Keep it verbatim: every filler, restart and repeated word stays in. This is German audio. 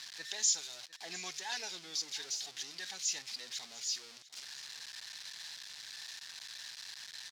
eine bessere, eine modernere Lösung für das Problem der Patienteninformation.